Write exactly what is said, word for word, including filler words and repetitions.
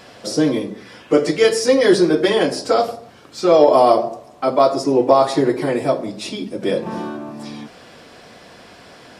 singing. But to get singers in the band, it's tough. So uh, I bought this little box here to kind of help me cheat a bit.